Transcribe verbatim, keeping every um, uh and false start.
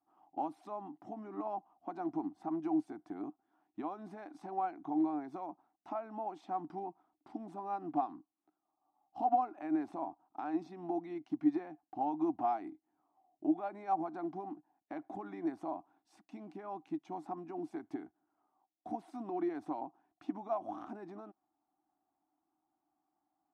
어썸 포뮬러 화장품 삼 종 세트, 연세 생활 건강에서 탈모 샴푸 풍성한 밤, 허벌앤에서 안심모기 기피제 버그바이, 오가니아 화장품 에콜린에서 스킨케어 기초 삼 종 세트, 코스놀이에서 피부가 환해지는